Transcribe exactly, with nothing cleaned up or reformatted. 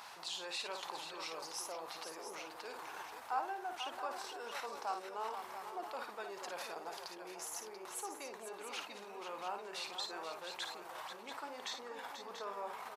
że środków dużo zostało tutaj użytych, ale na przykład fontanna, no to chyba nie trafiona w tym miejscu. Są piękne dróżki wymurowane, śliczne ławeczki, niekoniecznie budowa